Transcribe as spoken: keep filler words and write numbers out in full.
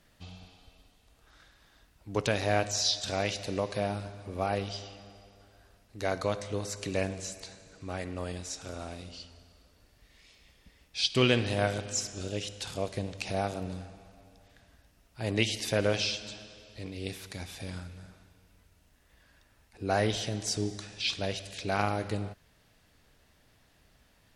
Butterherz streicht locker, weich, gar gottlos glänzt mein neues Reich. Stullenherz bricht trocken Kerne, ein Licht verlöscht in ew'ger Ferne. Leichenzug schleicht klagend